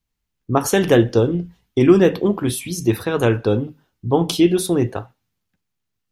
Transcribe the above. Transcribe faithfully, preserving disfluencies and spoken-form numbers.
Marcel Dalton est l'honnête oncle suisse des frères Dalton, banquier de son état.